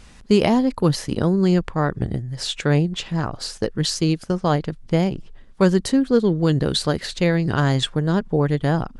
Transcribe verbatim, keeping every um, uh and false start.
The attic was the only apartment in this strange house that received the light of day, for the two little windows like staring eyes were not boarded up.